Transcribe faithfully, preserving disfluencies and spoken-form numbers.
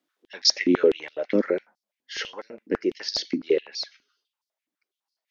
A l'exterior i en la torre s'obren petites espitlleres.